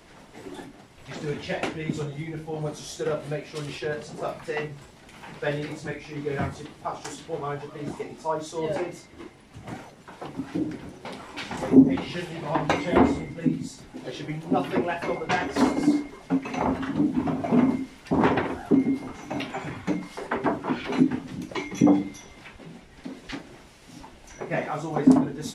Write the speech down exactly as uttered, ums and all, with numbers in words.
Just do a check, please, on your uniform once you stood up and make sure your shirt's tucked in. Then you need to make sure you go down to pastoral support manager, please, get your tie sorted. Yeah. It should be behind the chairs, please. There should be nothing left on the desks. Okay, as always, I'm going to